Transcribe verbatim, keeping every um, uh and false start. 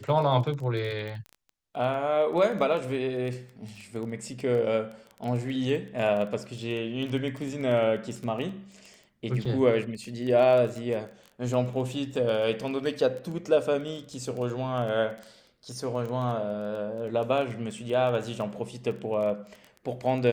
plans là un peu pour les... Euh, ouais, bah là je vais, je vais au Mexique euh, en juillet euh, parce que j'ai une de mes cousines euh, qui se marie et du coup Ok. euh, je me suis dit ah vas-y euh, j'en profite euh, étant donné qu'il y a toute la famille qui se rejoint euh, qui se rejoint euh, là-bas je me suis dit ah vas-y j'en profite pour euh, pour prendre